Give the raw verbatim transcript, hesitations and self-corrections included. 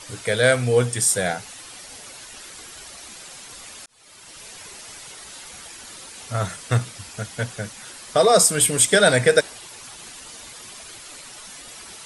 الكلام وقلت الساعة. خلاص مش مشكلة، أنا كده